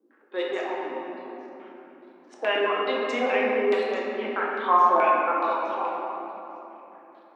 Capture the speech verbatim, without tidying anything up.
But yeah. So I did do only a bit of talk about